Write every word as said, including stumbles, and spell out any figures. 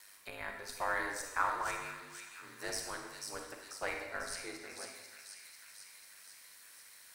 And as far as outlining this one with the clay, or excuse me, with